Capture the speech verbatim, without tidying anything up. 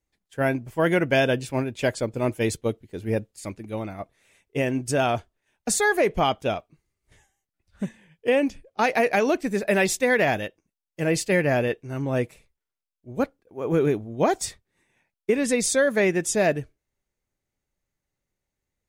trying before I go to bed, I just wanted to check something on Facebook because we had something going out. And uh, a survey popped up. And I, I, I looked at this and I stared at it. And I stared at it and I'm like, what? Wait, wait, wait, what? It is a survey that said,